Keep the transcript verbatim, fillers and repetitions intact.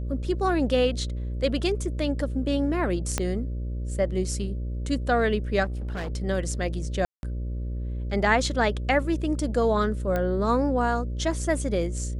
When people are engaged, they begin to think of being married soon, said Lucy, too thoroughly preoccupied to notice Maggie's joke. And I should like everything to go on for a long while just as it is,